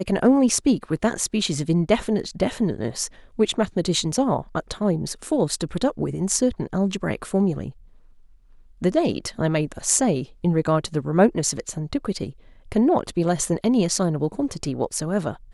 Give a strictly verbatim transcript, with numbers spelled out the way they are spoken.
They can only speak with that species of indefinite definiteness which mathematicians are, at times, forced to put up with in certain algebraic formulae. The date, I may thus say, in regard to the remoteness of its antiquity, cannot be less than any assignable quantity whatsoever,